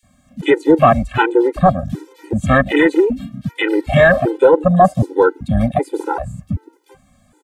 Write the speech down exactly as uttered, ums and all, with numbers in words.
gives your body time to recover, conserve energy, and repair and build the muscles work during exercise.